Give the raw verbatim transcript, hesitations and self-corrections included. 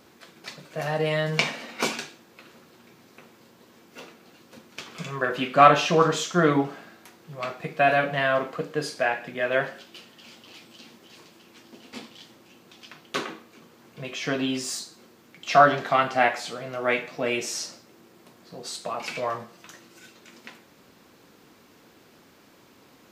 Put that in. Remember, if you've got a shorter screw, you want to pick that out now to put this back together. Make sure these charging contacts are in the right place. These little spots form.